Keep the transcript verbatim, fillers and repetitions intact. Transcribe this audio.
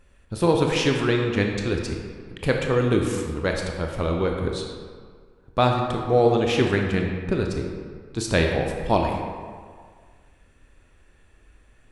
A sort of shivering gentility had kept her aloof from the rest of her fellow workers, but it took more than a shivering gentility to stave off Polly.